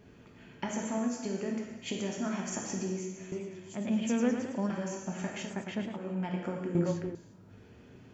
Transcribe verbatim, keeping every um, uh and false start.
As a foreign student, she does not have subsidies, and insurance only covers a fraction of her medical bills.